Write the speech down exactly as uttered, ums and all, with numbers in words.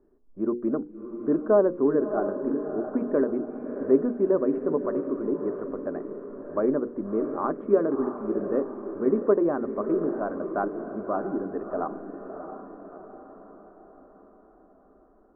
இருப்பினும் பிற்கால சோழர் காலத்தில் ஒப்பீட்டளவில் வெகு சில வைஷ்ணவ படைப்புகளே இயற்றப்பட்டன. வைணவத்தின் மேல் ஆட்சியாளர்களுக்கு இருந்த வெளிப்படையான பகைமை காரணத்தால் இவ்வாறு இருந்திருக்கலாம்.